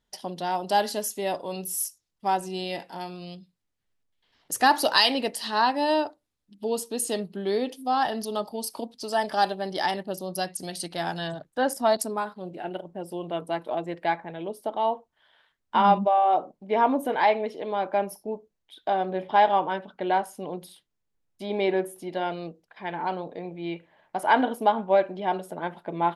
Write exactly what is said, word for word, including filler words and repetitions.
Zeitraum da. Und dadurch, dass wir uns quasi, ähm, es gab so einige Tage, wo es ein bisschen blöd war, in so einer Großgruppe zu sein, gerade wenn die eine Person sagt, sie möchte gerne das heute machen und die andere Person dann sagt, oh, sie hat gar keine Lust darauf. Mhm. Aber wir haben uns dann eigentlich immer ganz gut ähm, den Freiraum einfach gelassen und die Mädels, die dann, keine Ahnung, irgendwie was anderes machen wollten, die haben das dann einfach gemacht.